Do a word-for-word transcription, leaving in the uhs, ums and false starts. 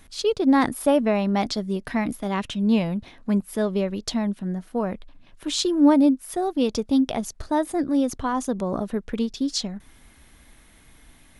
She did not say very much of the occurrence that afternoon when Sylvia returned from the fort, for she wanted Sylvia to think as pleasantly as possible of her pretty teacher.